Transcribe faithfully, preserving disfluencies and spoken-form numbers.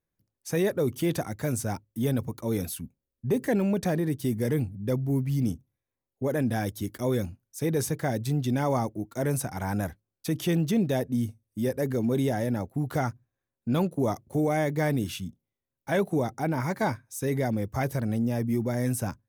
sai ya ɗauke ta a kansa ya nufi ƙauyensu. Dukkanin mutane da ke garin dabbobi ne, waɗanda ke ƙauyen sai da suka jinjina wa ƙoƙarinsa a ranar. Cikin jin daɗi ya ɗaga murya yana kuka, nan kuwa kowa ya gane shi. Ai kuwa ana haka sai ga mai fatar nan ya biyo bayansa